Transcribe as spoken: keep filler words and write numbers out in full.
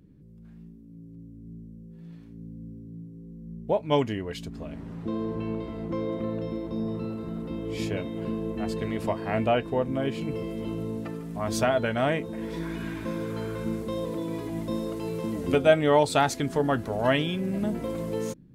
What mode do you wish to play? Shit. Asking me for hand-eye coordination? On a Saturday night? But then you're also asking for my brain?